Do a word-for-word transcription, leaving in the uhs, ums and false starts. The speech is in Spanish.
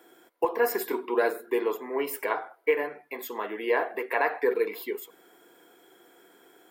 Otras estructuras de los muisca eran en su mayoría de carácter religioso.